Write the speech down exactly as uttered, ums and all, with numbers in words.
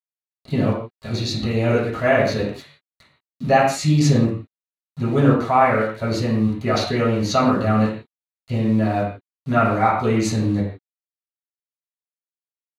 you know, that was just a day out at the Crags. It, that season, the winter prior, I was in the Australian summer down at, in uh, Mount Arapiles and the